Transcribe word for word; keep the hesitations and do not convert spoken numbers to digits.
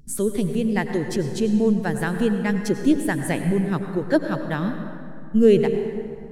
Số thành viên là tổ trưởng chuyên môn và giáo viên đang trực tiếp giảng dạy môn học của cấp học đó. Người đã